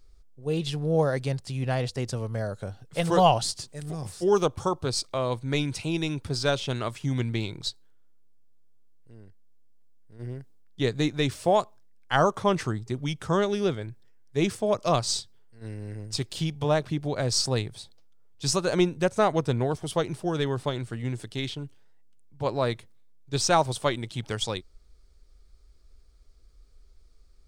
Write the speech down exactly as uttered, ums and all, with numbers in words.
waged war against the United States of America and for, lost. And for, lost. For the purpose of maintaining possession of human beings. Mm. Mm-hmm. Yeah, they, they fought our country that we currently live in. They fought us mm-hmm. to keep black people as slaves. Just let the, I mean, that's not what the North was fighting for. They were fighting for unification. But, like, the South was fighting to keep their slave.